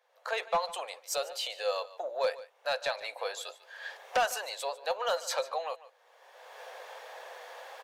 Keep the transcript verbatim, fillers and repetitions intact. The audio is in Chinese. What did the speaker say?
可以帮助你整体的部位那降低亏损。但是你说能不能成功了？